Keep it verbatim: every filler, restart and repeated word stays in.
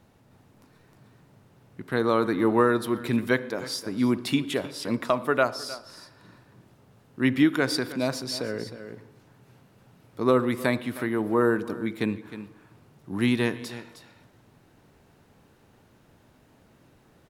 We pray, Lord, that your words would convict us, that you would teach us and comfort us, rebuke us if necessary. But Lord, we thank you for your word, that we can read it,